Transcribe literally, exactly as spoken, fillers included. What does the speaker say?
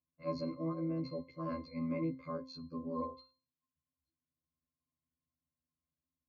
as an ornamental plant in many parts of the world.